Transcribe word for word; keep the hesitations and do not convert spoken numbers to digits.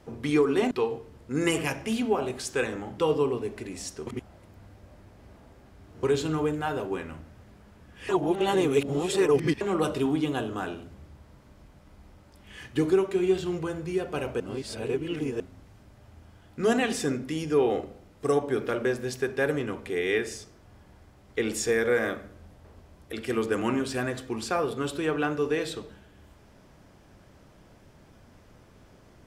violento, negativo al extremo, todo lo de Cristo. Por eso no ven nada bueno. No lo atribuyen al mal. Yo creo que hoy es un buen día para pensar, no en el sentido propio tal vez de este término, que es el ser, el que los demonios sean expulsados. No estoy hablando de eso.